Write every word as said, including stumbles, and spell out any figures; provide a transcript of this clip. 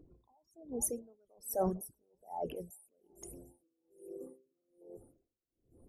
Also missing the little sewn school bag and slate.